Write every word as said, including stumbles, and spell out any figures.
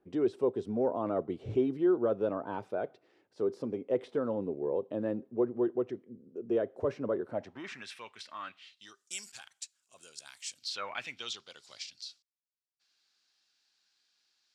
do is focus more on our behavior rather than our affect. So it's something external in the world. And then what, what your, the question about your contribution is focused on your impact of those actions. So I think those are better questions.